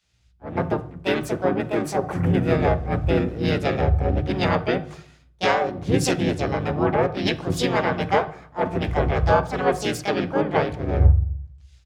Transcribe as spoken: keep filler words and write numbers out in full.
मतलब तेल से कोई भी तेल से खरीद लिया जाता है, तेल लिया जाता है, लेकिन यहाँ पे क्या घी से दिया जलाना बोल रहा है, तो ये खुशी मनाने का अर्थ निकल रहा है। तो ऑप्शन नंबर सी इसका बिल्कुल राइट हो जाएगा।